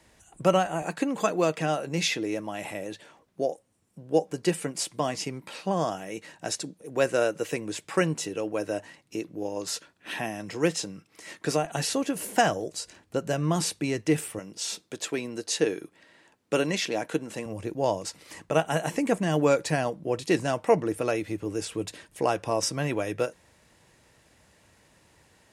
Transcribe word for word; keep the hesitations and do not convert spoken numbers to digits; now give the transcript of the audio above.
But I, I couldn't quite work out initially in my head what what the difference might imply as to whether the thing was printed or whether it was handwritten. Because I, I sort of felt that there must be a difference between the two. But initially I couldn't think what it was. But I, I think I've now worked out what it is. Now, probably for lay people this would fly past them anyway, but